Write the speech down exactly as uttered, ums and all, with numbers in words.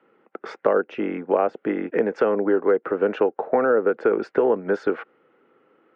starchy, waspy, in its own weird way, provincial corner of it. So it was still a missive